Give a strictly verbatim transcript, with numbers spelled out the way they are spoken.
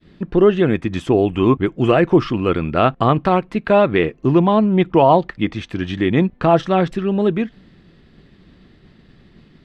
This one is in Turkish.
proje yöneticisi olduğu ve uzay koşullarında Antarktika ve ılıman mikroalg yetiştiriciliğinin karşılaştırılmalı bir